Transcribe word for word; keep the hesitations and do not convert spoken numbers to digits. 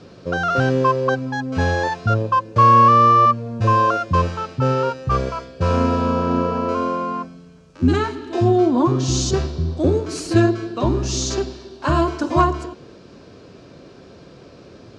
Main aux hanches, on se penche à droite.